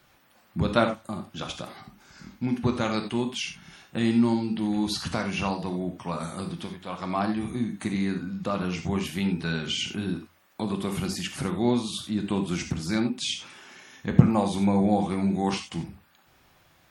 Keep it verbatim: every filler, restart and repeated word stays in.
Boa tarde. Ah, já está. Muito boa tarde a todos. Em nome do secretário-geral da U C L A, doutor Vítor Ramalho, queria dar as boas-vindas ao doutor Francisco Fragoso e a todos os presentes. É para nós uma honra e um gosto